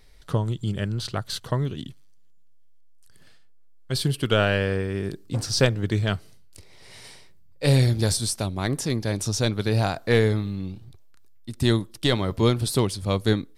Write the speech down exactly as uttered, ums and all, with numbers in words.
konge i en anden slags kongerige. Hvad synes du, der er interessant ved det her? Øh, jeg synes, der er mange ting, der er interessant ved det her. Øh, det jo, giver mig jo både en forståelse for, hvem